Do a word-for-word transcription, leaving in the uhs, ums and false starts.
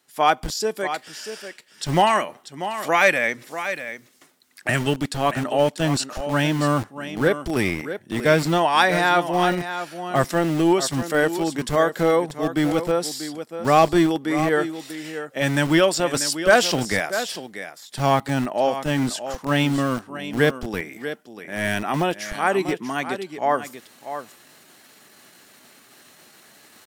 five Pacific. five Pacific. Tomorrow. Tomorrow. Friday. Friday. And we'll be talking we'll all be things talking Kramer, Kramer Ripley. Ripley. You guys know, you I, guys have know I have one. Our friend Lewis Our from friend Fairfield Lewis Guitar Co. Guitar will be with us. Will be with us. Robbie will be Robbie here. Will be here. And then we also have, a special, have a guest special guest talking all talking things all Kramer, Kramer Ripley. Ripley. And I'm going to try to get my guitar